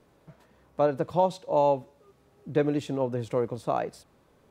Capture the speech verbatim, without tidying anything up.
but at the cost of demolition of the historical sites.